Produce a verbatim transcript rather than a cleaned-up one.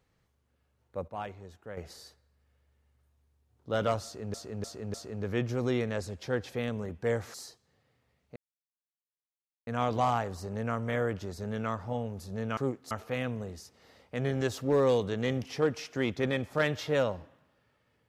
but by His grace. Let us in, in, in, individually and as a church family bear fruit in our lives and in our marriages and in our homes and in our fruits, our families, and in this world and in Church Street and in French Hill.